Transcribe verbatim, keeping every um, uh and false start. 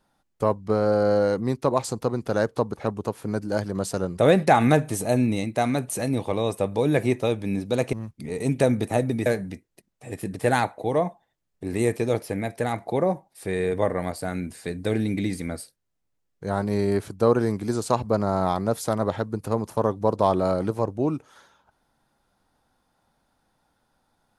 طب آه، مين طب احسن طب انت لعيب طب بتحبه طب في النادي الاهلي مثلا؟ طب انت عمال تسالني انت عمال تسالني وخلاص. طب بقول لك ايه، طيب بالنسبه لك مم. انت بتحب بت... بت... بتلعب كوره اللي هي تقدر تسميها بتلعب كوره في بره مثلا في الدوري الانجليزي مثلا؟ يعني في الدوري الانجليزي يا صاحبي، انا عن نفسي انا بحب انت فاهم اتفرج برضه على ليفربول.